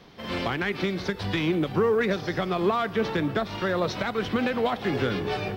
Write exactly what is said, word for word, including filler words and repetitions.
By nineteen sixteen, the brewery has become the largest industrial establishment in Washington.